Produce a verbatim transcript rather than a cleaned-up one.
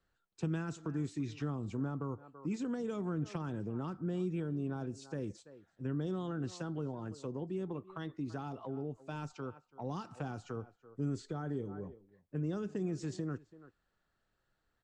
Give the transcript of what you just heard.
to mass produce these drones. Remember, these are made over in China. They're not made here in the United States. They're made on an assembly line, so they'll be able to crank these out a little faster, a lot faster than the Skydio will. And the other thing is this inter